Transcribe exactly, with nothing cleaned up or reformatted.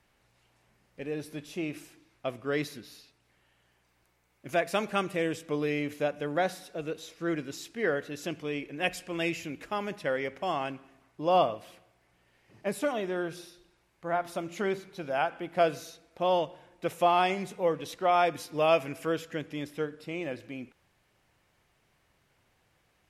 It is the chief of graces. In fact, some commentators believe that the rest of the fruit of the Spirit is simply an explanation, commentary upon love. And certainly there's perhaps some truth to that, because Paul defines or describes love in First Corinthians thirteen as being